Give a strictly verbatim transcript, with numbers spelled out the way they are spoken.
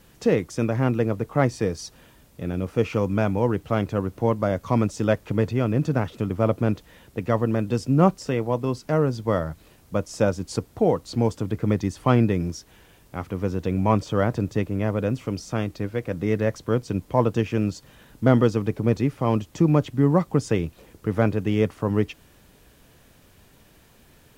takes in the handling of the crisis. In an official memo replying to a report by a Common Select Committee on International Development, the government does not say what those errors were, but says it supports most of the committee's findings. After visiting Montserrat and taking evidence from scientific and aid experts and politicians, members of the committee found too much bureaucracy prevented the aid from reaching